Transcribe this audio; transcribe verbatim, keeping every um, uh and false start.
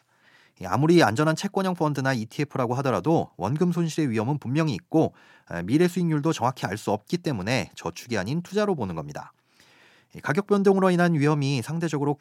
아무리 안전한 채권형 펀드나 이티에프라고 하더라도 원금 손실의 위험은 분명히 있고 미래 수익률도 정확히 알 수 없기 때문에 저축이 아닌 투자로 보는 겁니다. 가격 변동으로 인한 위험이 상대적으로